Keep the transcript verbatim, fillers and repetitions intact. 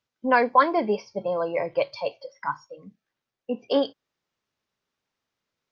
No wonder this vanilla yogurt tastes disgusting. It's e-